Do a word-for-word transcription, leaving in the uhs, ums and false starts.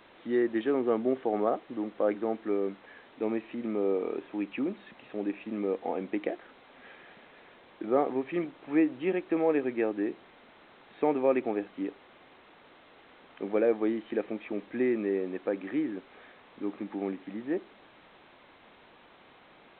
qui est déjà dans un bon format. Donc par exemple euh, dans mes films euh, sur iTunes, qui sont des films en M P quatre, eh ben, vos films, vous pouvez directement les regarder sans devoir les convertir. Donc voilà, vous voyez ici la fonction play n'est pas grise, donc nous pouvons l'utiliser.